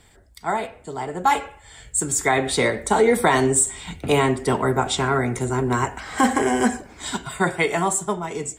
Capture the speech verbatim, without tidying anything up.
All right, Delight of the Bite. Subscribe, share, tell your friends, and don't worry about showering because I'm not. All right, and also my, it's